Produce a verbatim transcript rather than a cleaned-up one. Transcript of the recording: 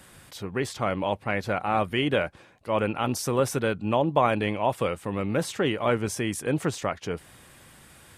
So rest home operator Arvida got an unsolicited, non-binding offer from a mystery overseas infrastructure